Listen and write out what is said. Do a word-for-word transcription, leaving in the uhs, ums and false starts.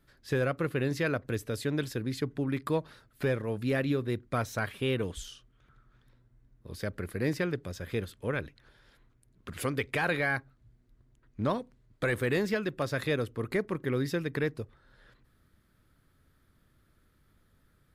se dará preferencia a la prestación del servicio público ferroviario de pasajeros. O sea, preferencia al de pasajeros, órale. Pero son de carga, ¿no? Preferencia al de pasajeros. ¿Por qué? Porque lo dice el decreto.